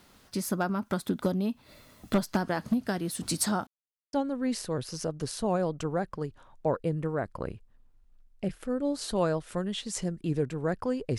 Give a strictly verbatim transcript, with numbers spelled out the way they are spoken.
राज्यसभामा प्रस्तुत गर्ने प्रस्ताव राख्ने कार्यसूची छ। On the resources of the soil directly or indirectly. A fertile soil furnishes him either directly a